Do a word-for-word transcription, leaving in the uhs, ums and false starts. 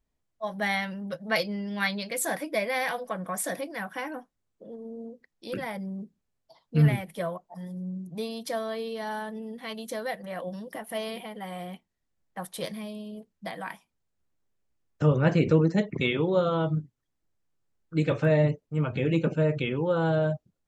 Ồ, và vậy ngoài những cái sở thích đấy ra ông còn có sở thích nào khác không? Ừ, ý là như Ừ. là kiểu ừm, đi chơi ờ, hay đi chơi với bạn bè uống cà phê hay là đọc truyện hay đại loại. Thường á thì tôi thích kiểu ờ, đi cà phê, nhưng mà kiểu đi cà phê kiểu ờ,